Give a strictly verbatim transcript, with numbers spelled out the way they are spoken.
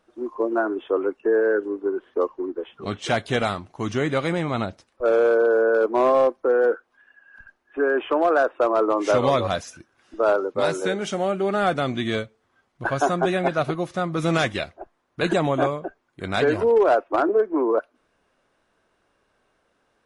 میکنم انشالله که روز بسیار خوبی داشته باشید. متشکرم. کجایید آقای میمنت؟ ما به شمال هستم الان. شمال هستی؟ بله بله. من سن شما لو ندادم دیگه، میخواستم بگم یه دفعه گفتم بذار نگم. بگم حالا یا نگم؟ بگو حتما بگو.